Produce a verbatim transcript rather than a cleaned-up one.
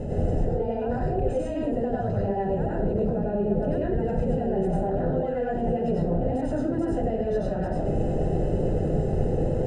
La imagen que se ha intentado generalizar de que por la habilitación de la ciencia de la España o del anarquismo en estas últimas setenta y dos horas.